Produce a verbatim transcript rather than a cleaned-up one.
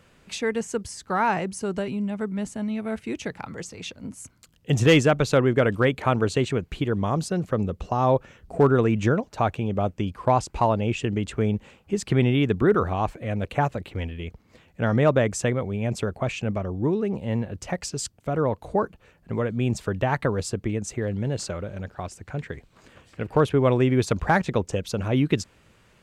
Make sure to subscribe so that you never miss any of our future conversations. In today's episode, we've got a great conversation with Peter Mommsen from the Plough Quarterly Journal, talking about the cross-pollination between his community, the Bruderhof, and the Catholic community. In our mailbag segment, we answer a question about a ruling in a Texas federal court and what it means for DACA recipients here in Minnesota and across the country. And of course, we want to leave you with some practical tips on how you could